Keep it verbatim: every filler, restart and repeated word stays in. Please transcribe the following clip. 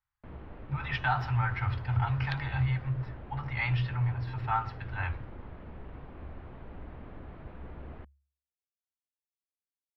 Nur die Staatsanwaltschaft kann Anklage erheben oder die Einstellung eines Verfahrens betreiben.